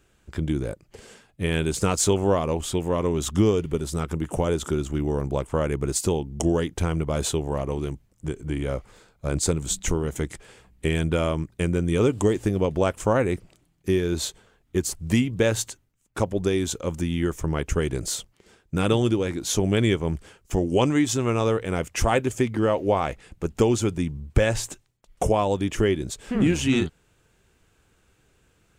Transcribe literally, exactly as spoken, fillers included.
can do that. And it's not Silverado. Silverado is good, but it's not going to be quite as good as we were on Black Friday. But it's still a great time to buy Silverado. The the, the uh, incentive is terrific. And um, and then the other great thing about Black Friday is it's the best couple days of the year for my trade-ins. Not only do I get so many of them, for one reason or another, and I've tried to figure out why, but those are the best quality trade-ins. Hmm. Usually